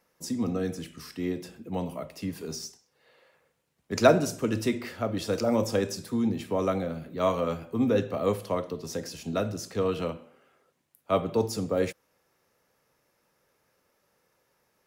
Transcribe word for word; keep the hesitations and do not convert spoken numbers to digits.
siebenundneunzig besteht, immer noch aktiv ist. Mit Landespolitik habe ich seit langer Zeit zu tun. Ich war lange Jahre Umweltbeauftragter der Sächsischen Landeskirche, habe dort zum Beispiel